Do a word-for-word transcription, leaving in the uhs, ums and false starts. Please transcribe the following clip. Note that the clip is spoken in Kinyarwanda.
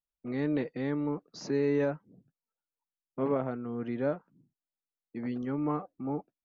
mwene M Seya babahanurira ibinyoma mu